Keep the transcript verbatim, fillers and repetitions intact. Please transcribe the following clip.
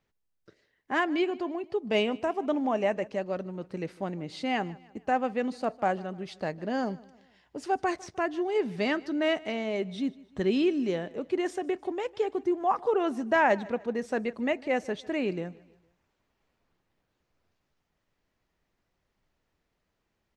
Ah, amiga, eu tô muito bem. Eu tava dando uma olhada aqui agora no meu telefone mexendo e tava vendo sua página do Instagram. Você vai participar de um evento, né, é, de trilha. Eu queria saber como é que é, que eu tenho maior curiosidade para poder saber como é que é essas trilhas.